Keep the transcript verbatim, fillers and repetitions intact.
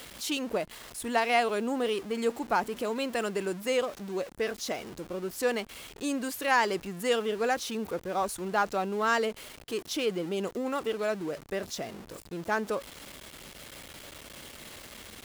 cinque sull'area euro i numeri degli occupati che aumentano dello zero virgola due per cento. Produzione industriale più zero virgola cinque, però su un dato annuale che cede il meno uno virgola due per cento. Intanto